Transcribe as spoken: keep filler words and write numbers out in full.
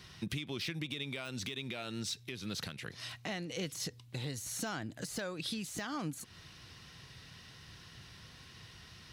people who shouldn't be getting guns, getting guns is in this country. And it's his son. So he sounds